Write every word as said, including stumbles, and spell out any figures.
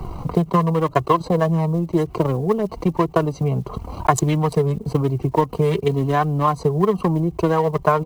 Decreto número catorce del año dos mil diez que regula este tipo de establecimientos. Asimismo, se, se verificó que el E L E A no asegura un suministro de agua potable